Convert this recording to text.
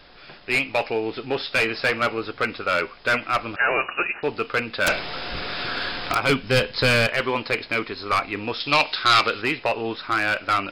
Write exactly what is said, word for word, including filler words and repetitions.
The ink bottles must stay the same level as the printer though. Don't have them flood the printer. I hope that uh, everyone takes notice of that. You must not have these bottles higher than